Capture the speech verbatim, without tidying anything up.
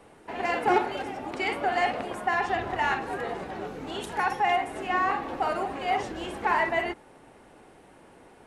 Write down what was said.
Pracownik z dwudziestoletnim stażem pracy. Niska pensja to również niska emerytura.